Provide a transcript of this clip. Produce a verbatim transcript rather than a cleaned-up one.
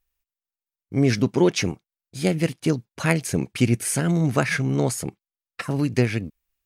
Между прочим, я вертел пальцем перед самым вашим носом, а вы даже